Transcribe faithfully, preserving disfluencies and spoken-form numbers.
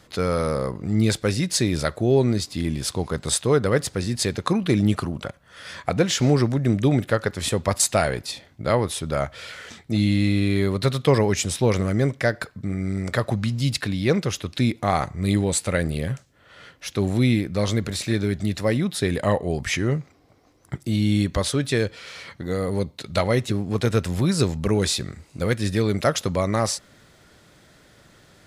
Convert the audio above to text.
не с позиции законности или сколько это стоит, давайте с позиции это круто или не круто. А дальше мы уже будем думать, как это все подставить, да, вот сюда. И вот это тоже очень сложный момент, как, как убедить клиента, что ты, а, на его стороне, что вы должны преследовать не твою цель, а общую. И, по сути, вот давайте вот этот вызов бросим, давайте сделаем так, чтобы о нас